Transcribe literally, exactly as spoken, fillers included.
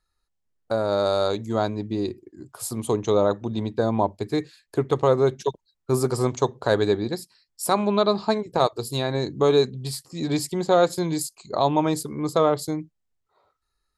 Ee, güvenli bir kısım sonuç olarak bu limitleme muhabbeti. Kripto parada çok hızlı kazanıp çok kaybedebiliriz. Sen bunlardan hangi taraftasın? Yani böyle risk, riski mi seversin, risk almamayı mı seversin?